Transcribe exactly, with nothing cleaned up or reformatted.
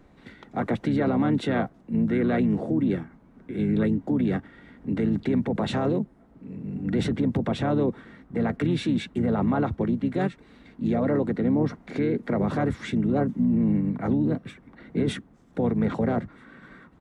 a Castilla-La Mancha de la injuria, eh, la incuria del tiempo pasado, de ese tiempo pasado, de la crisis y de las malas políticas, y ahora lo que tenemos que trabajar, sin dudar a dudas, es por mejorar